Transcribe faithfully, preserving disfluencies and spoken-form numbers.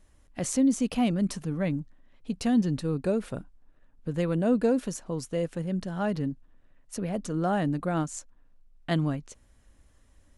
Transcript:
As soon as he came into the ring, he turned into a gopher, but there were no gopher's holes there for him to hide in, so he had to lie in the grass and wait.